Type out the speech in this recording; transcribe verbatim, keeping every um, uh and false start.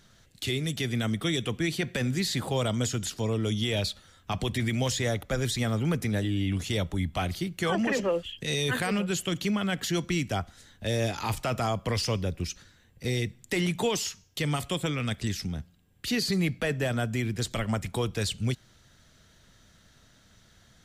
Και είναι και δυναμικό, για το οποίο έχει επενδύσει η χώρα μέσω της φορολογίας από τη δημόσια εκπαίδευση, για να δούμε την αλληλουχία που υπάρχει, και όμως ε, χάνονται στο κύμα αναξιοποιητά ε, αυτά τα προσόντα τους. Ε, τελικώς, και με αυτό θέλω να κλείσουμε, ποιες είναι οι πέντε αναντήρητες πραγματικότητες μου